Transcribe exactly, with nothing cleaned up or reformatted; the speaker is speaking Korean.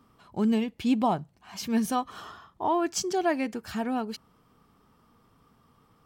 오늘 비번 하시면서 어 친절하게도 가로하고